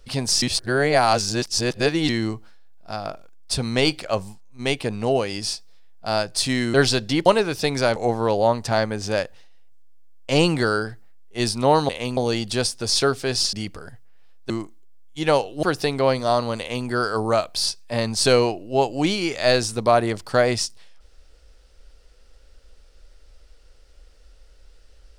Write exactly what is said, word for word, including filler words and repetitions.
can see that you uh, to make a make a noise. Uh, to there's a deep one of the things I've over a long time is that anger is normally just the surface deeper. The, you know, one thing going on when anger erupts, and so what we as the body of Christ